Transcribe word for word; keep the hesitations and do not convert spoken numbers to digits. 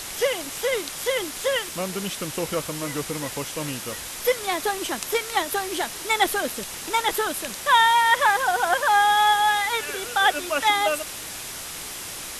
Sil, sil, sil, sil. Mən demişdim, çox yaxından götürmə, xoşlamayacaq. Silməyən soymuşam, silməyən soymuşam. Nənə soysun, nənə soysun. Ha ha ha ha. Everybody dance.